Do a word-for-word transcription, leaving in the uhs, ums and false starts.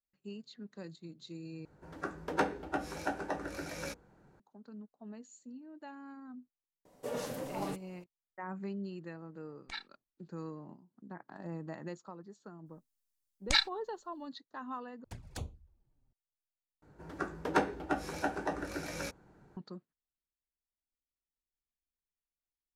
rítmica de de conta no comecinho da eh, da avenida lá do do da eh, da da escola de samba. Depois é só um monte de carro alegre pronto.